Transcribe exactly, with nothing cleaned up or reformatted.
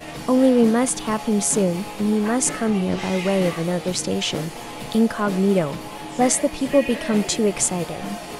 Only we must have him soon, and he must come here by way of another station, incognito, lest the people become too excited.